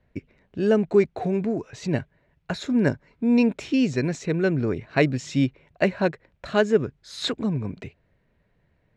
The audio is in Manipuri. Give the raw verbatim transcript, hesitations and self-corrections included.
ꯂꯝꯀꯣꯏ ꯈꯣꯡꯕꯨ ꯑꯁꯤꯅ ꯑꯁꯨꯝꯅ ꯅꯤꯡꯊꯤꯖꯅ ꯁꯦꯝꯂꯝꯂꯣꯏ ꯍꯥꯏꯕꯁꯤ ꯑꯩꯍꯥꯛ ꯊꯥꯖꯕ ꯁꯨꯛꯉꯝ-ꯉꯝꯗꯦ !